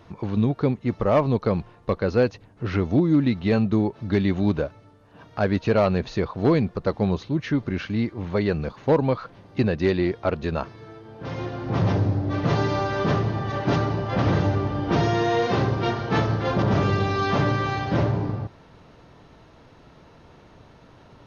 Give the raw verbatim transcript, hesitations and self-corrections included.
внукам и правнукам показать живую легенду Голливуда. А ветераны всех войн по такому случаю пришли в военных формах и надели ордена.